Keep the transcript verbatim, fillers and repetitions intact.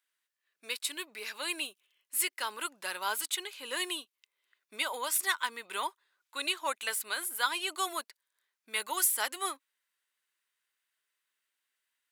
مےٚ چھنہٕ بہوانٕے ز کمرک دروازٕ چھنہٕ ہلانٕے۔ مےٚ اوس نہٕ امہ برٛونٛہہ کنہ ہوٹلس منٛز زانٛہہ یہ گوٚمت۔ مےٚ گوٚو صدمہٕ۔